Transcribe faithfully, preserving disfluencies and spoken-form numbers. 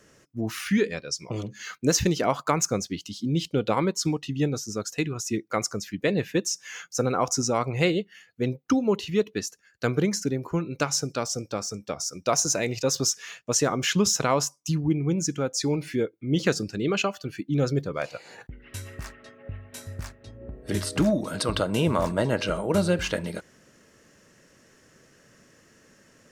wofür er das macht. Mhm. Und das finde ich auch ganz, ganz wichtig, ihn nicht nur damit zu motivieren, dass du sagst, hey, du hast hier ganz, ganz viel Benefits, sondern auch zu sagen, hey, wenn du motiviert bist, dann bringst du dem Kunden das und das und das und das. Und das ist eigentlich das, was, was ja am Schluss raus die Win-Win-Situation für mich als Unternehmer schafft und für ihn als Mitarbeiter. Willst du als Unternehmer, Manager oder Selbstständiger